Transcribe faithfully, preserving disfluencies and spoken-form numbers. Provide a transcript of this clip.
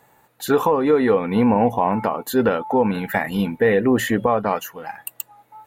之后又有柠檬黄导致的过敏反应被陆续报道出来。